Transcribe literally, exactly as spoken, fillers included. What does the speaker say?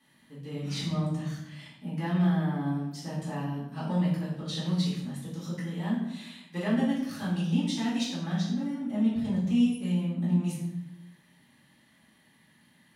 ולשמוע אותך. גם את יודעת, העומק והפרשנות שהכנסת לתוך הקריאה, וגם באמת ככה, המילים שאת השתמשת בהם, הם מבחינתי, אני מז...